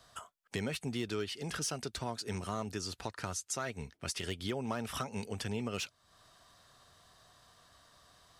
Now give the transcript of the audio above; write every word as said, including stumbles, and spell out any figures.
Wir möchten dir durch interessante Talks im Rahmen dieses Podcasts zeigen, was die Region Mainfranken unternehmerisch